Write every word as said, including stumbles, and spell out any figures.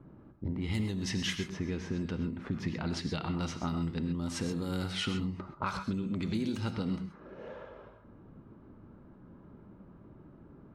Wenn die Hände ein bisschen schwitziger sind, dann fühlt sich alles wieder anders an. Wenn man selber schon acht Minuten gewedelt hat, dann